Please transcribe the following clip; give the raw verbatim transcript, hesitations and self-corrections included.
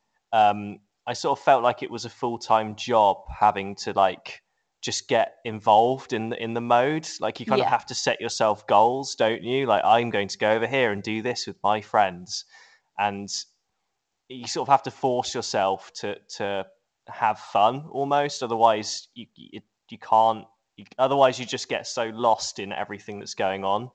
um, I sort of felt like it was a full-time job having to like just get involved in the, in the mode. Like you kind yeah. of have to set yourself goals, don't you? Like I'm going to go over here and do this with my friends. And you sort of have to force yourself to, to have fun almost. Otherwise you, you, you can't, you, otherwise you just get so lost in everything that's going on.